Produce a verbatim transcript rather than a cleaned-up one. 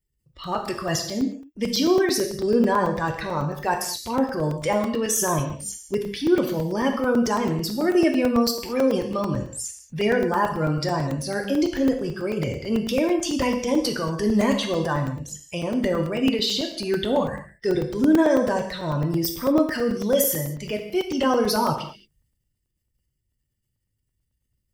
Pop the question. The jewelers at Blue Nile dot com have got sparkle down to a science, with beautiful lab-grown diamonds worthy of your most brilliant moments. Their lab-grown diamonds are independently graded and guaranteed identical to natural diamonds, and they're ready to ship to your door. Go to Blue Nile dot com and use promo code LISTEN to get fifty dollars off